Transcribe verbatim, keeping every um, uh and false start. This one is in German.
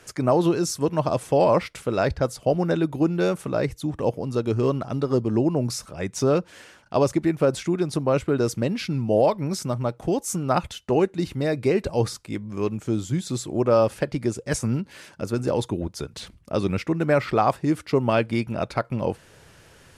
es genauso ist, wird noch erforscht. Vielleicht hat es hormonelle Gründe, vielleicht sucht auch unser Gehirn andere Belohnungsreize. Aber es gibt jedenfalls Studien zum Beispiel, dass Menschen morgens nach einer kurzen Nacht deutlich mehr Geld ausgeben würden für süßes oder fettiges Essen, als wenn sie ausgeruht sind. Also eine Stunde mehr Schlaf hilft schon mal gegen Attacken auf